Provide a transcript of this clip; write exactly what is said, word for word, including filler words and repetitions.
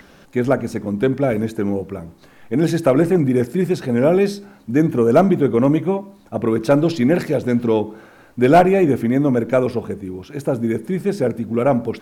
que es la que se contempla en este nuevo plan. En él se establecen directrices generales dentro del ámbito económico, aprovechando sinergias dentro del área y definiendo mercados objetivos. Estas directrices se articularán posteriormente